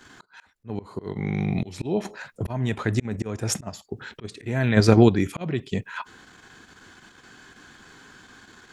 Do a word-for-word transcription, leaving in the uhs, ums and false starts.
новых м, узлов, вам необходимо делать оснастку. То есть реальные заводы и фабрики